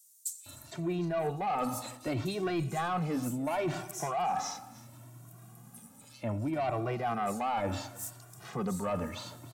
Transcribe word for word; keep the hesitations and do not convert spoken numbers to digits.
We know love, that he laid down his life for us, and we ought to lay down our lives for the brothers.